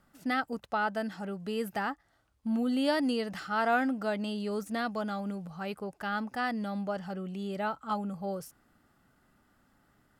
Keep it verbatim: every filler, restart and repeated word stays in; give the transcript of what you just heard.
आफ्ना उत्पादनहरू बेच्दा मूल्य निर्धारण गर्ने योजना बनाउनुभएको कामका नम्बरहरू लिएर आउनुहोस्।